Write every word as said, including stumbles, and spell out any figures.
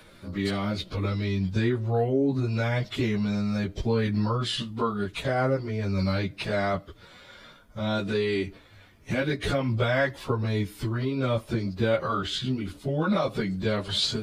to be honest, but I mean, they rolled in that game, and then they played Mercersburg Academy in the nightcap. Uh, they had to come back from a three nothing de- or excuse me, four nothing deficit